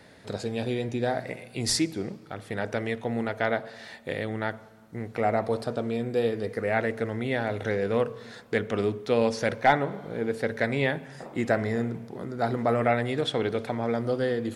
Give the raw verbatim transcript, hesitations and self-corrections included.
Contraseñas de identidad in situ, ¿no? Al final también como una cara, eh, una clara apuesta también de, de crear economía alrededor del producto cercano, eh, de cercanía, y también darle un valor añadido. Sobre todo estamos hablando de